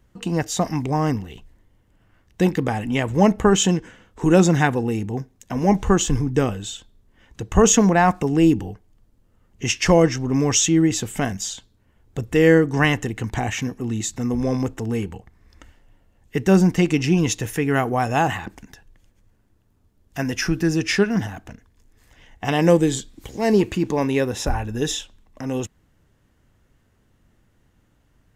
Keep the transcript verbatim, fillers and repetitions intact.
looking at something blindly. Think about it. You have one person who doesn't have a label and one person who does. The person without the label is charged with a more serious offense, but they're granted a compassionate release than the one with the label. It doesn't take a genius to figure out why that happened. And the truth is, it shouldn't happen. And I know there's plenty of people on the other side of this. I know